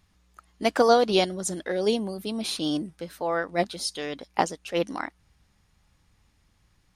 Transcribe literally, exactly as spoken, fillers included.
Nickelodeon was an early movie machine before registered as a trademark.